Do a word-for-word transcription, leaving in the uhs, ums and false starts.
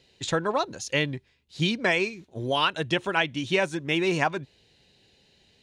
He's starting to run this, and he may want a different idea. He has maybe have a